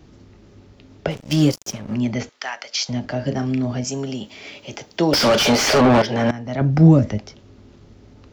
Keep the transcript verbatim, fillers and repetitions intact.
Поверьте, мне достаточно, когда много земли. Это тоже очень сложно, надо работать.